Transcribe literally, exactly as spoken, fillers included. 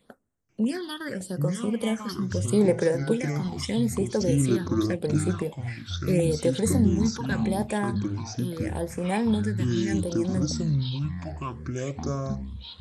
Ni hablar de, o sea, conseguir trabajo es imposible, pero después las condiciones y esto que decíamos al principio, eh, te ofrecen muy poca plata, eh, al final no te terminan teniendo en cuenta.